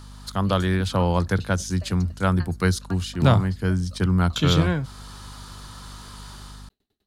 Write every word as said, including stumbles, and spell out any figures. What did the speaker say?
scandale, așa, o altercație, să zicem, între Andy Popescu și da. oameni, că zice lumea că... Ce, ce